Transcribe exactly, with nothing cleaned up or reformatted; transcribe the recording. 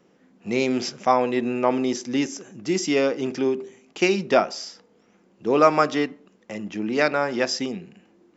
names found in the nominees' list this year include Kay Das Dollah Majid and Juliana Yasin